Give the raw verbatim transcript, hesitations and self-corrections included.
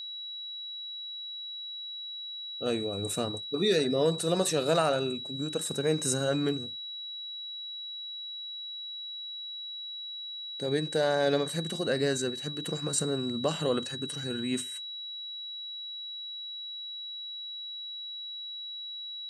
ايوه ايوه فاهمك، طبيعي، ما هو انت لما شغال على الكمبيوتر فطبيعي انت زهقان منه. طب انت لما بتحب تاخد اجازة بتحب تروح مثلا البحر ولا بتحب تروح الريف؟